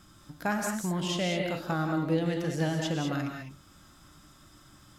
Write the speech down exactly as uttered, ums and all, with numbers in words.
כעס כמו שככה מגבירים את הזרם של המים.